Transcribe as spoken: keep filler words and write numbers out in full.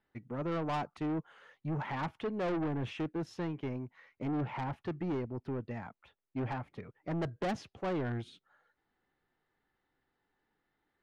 Big Brother a lot too. You have to know when a ship is sinking, and you have to be able to adapt. You have to. And the best players